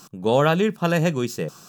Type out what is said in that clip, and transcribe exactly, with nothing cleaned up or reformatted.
গড়আলিৰ ফালেহে গৈছে